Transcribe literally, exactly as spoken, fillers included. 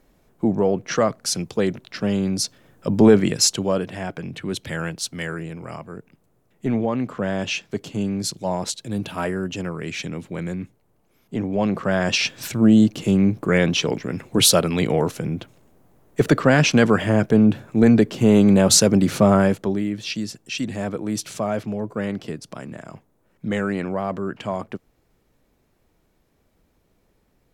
who rolled trucks and played with trains, oblivious to what had happened to his parents, Mary and Robert. In one crash, the Kings lost an entire generation of women. In one crash, three King grandchildren were suddenly orphaned. If the crash never happened, Linda King, now seventy-five, believes she's, she'd have at least five more grandkids by now. Mary and Robert talked